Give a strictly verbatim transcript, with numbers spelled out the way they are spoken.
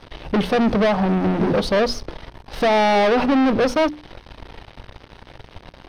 الفن تبعهم من القصص. فواحدة من القصص